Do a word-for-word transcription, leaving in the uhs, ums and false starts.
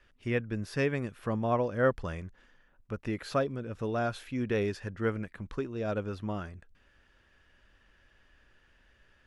He had been saving it for a model airplane, but the excitement of the last few days had driven it completely out of his mind.